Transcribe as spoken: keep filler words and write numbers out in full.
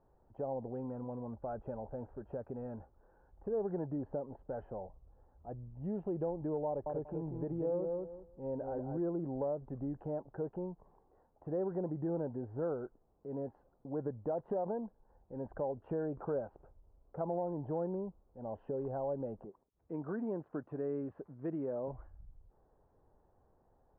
John with the Wingman one one five channel. Thanks for checking in. Today we're going to do something special. I usually don't do a lot of cooking, cooking videos, videos, and I really love to do camp cooking. Today we're going to be doing a dessert, and it's with a Dutch oven, and it's called Cherry Crisp. Come along and join me, and I'll show you how I make it. Ingredients for today's video: